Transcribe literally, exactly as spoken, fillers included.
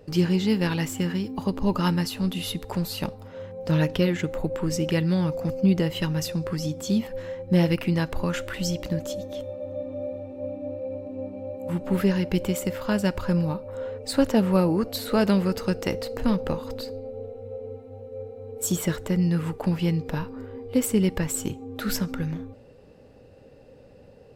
dirigée vers la série Reprogrammation du subconscient, dans laquelle je propose également un contenu d'affirmation positive, mais avec une approche plus hypnotique. Vous pouvez répéter ces phrases après moi, soit à voix haute, soit dans votre tête, peu importe. Si certaines ne vous conviennent pas, laissez-les passer, tout simplement.